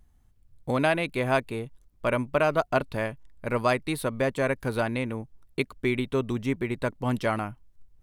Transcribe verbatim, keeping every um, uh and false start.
ਉਨ੍ਹਾਂ ਨੇ ਕਿਹਾ ਕਿ ਪਰੰਪਰਾ ਦਾ ਅਰਥ ਹੈ ਰਵਾਇਤੀ ਸੱਭਿਆਚਾਰਕ ਖਜ਼ਾਨੇ ਨੂੰ ਇੱਕ ਪੀੜ੍ਹੀ ਤੋਂ ਦੂਜੀ ਪੀੜ੍ਹੀ ਤੱਕ ਪਹੁੰਚਾਉਣਾ।